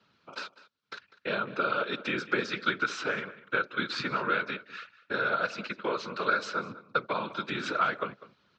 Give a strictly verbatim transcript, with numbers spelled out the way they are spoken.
And uh, it is basically the same that we've seen already. Uh, I think it was on the lesson about this icon